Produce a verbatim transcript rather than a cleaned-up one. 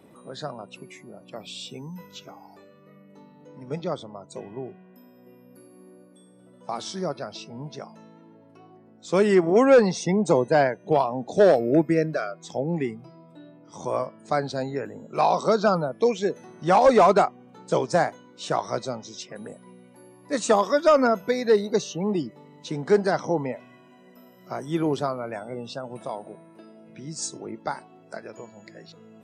和尚啊出去啊叫行脚，你们叫什么？走路。法师要讲行脚。所以无论行走在广阔无边的丛林和翻山越岭，老和尚呢都是遥遥的走在小和尚之前面。这小和尚呢背着一个行李紧跟在后面啊，一路上呢两个人相互照顾，彼此为伴，大家都很开心。